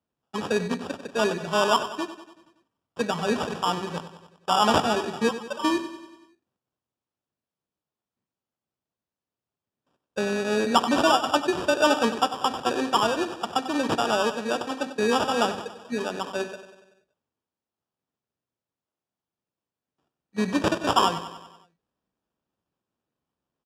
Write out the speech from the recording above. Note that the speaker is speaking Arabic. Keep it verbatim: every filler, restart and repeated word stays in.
ويسدد يلا كده هو لوحده كده هيصرف عن ده. فأنا مثلا الاتنين لا مثلا أحكي يلا كنت حتى أنت عارف أحكي من سنة لو تبيات مثلا في مثلا لأن حاجة بيديك ستة عادي